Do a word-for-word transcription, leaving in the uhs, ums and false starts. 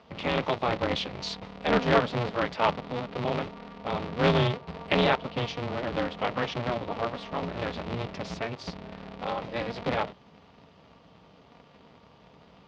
mechanical vibrations. Energy harvesting is very topical at the moment. Um, really, any application where there's vibration available to harvest from and there's a need to sense um, is a good application.